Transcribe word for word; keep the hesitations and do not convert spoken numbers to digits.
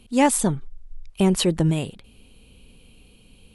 "Yes'm," answered the maid.